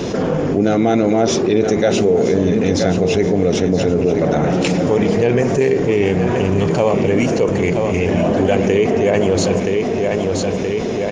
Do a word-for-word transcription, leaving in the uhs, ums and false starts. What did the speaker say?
una mano más, en este caso en, en San José, como lo hacemos en otros departamentos. Originalmente eh, no estaba previsto que eh, durante este año, durante este año, durante este año,